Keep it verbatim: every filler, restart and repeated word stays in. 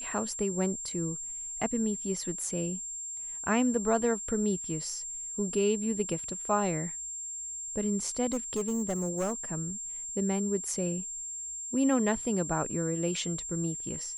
house they went to, Epimetheus would say, "I am the brother of Prometheus, who gave you the gift of fire." But instead of giving them a welcome, the men would say, "We know nothing about your relation to Prometheus.